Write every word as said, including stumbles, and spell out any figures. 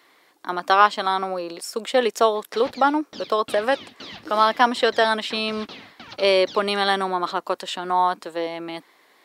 המטרה שלנו היא סוג של ליצור תלות בנו בתור צוות, כלומר כמה שיותר אנשים אה, פונים אלינו מהמחלקות השונות